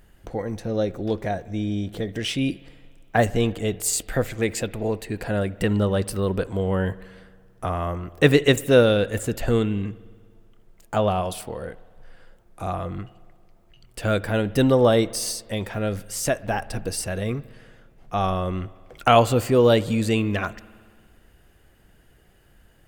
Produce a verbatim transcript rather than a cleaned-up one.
important to like look at the character sheet. I think it's perfectly acceptable to kind of like dim the lights a little bit more, um, if it, if the if the tone allows for it. Um, to kind of dim the lights and kind of set that type of setting. Um, I also feel like using nat-